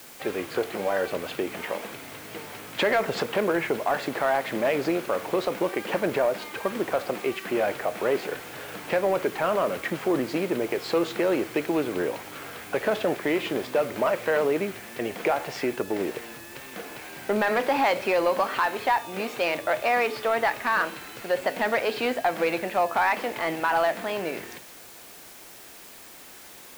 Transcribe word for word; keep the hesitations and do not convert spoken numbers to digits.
to the existing wires on the speed control. Check out the September issue of R C Car Action magazine for a close-up look at Kevin Jowett's totally custom H P I Cup Racer. Kevin went to town on a two forty Z to make it so scale you'd think it was real. The custom creation is dubbed My Fair Lady, and you've got to see it to believe it. Remember to head to your local hobby shop, newsstand, or air raid store dot com for the September issues of Radio Control Car Action and Model Airplane News.